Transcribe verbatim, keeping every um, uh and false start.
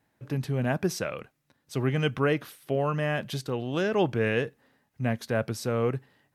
into an episode. So we're going to break format just a little bit next episode